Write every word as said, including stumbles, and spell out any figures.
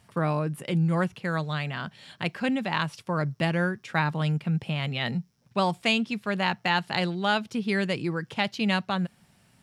roads in North Carolina. I couldn't have asked for a better traveling companion. Well, thank you for that, Beth. I love to hear that you were catching up on the